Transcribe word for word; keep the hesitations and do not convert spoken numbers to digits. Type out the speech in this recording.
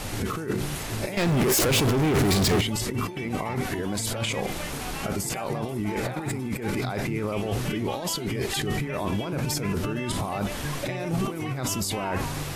the crew, and you get special video presentations, including our Pyramid Special. At the Scout level, you get everything you get at the I P A level, but you also get to appear on one episode of the Brews Pod, and when we have some swag,